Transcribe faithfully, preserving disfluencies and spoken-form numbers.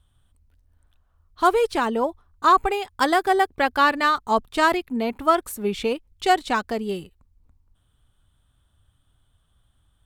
હવે ચાલો આપણે અલગ અલગ પ્રકારના ઔપચારિક નેટવર્ક્સ વિશે ચર્ચા કરીએ.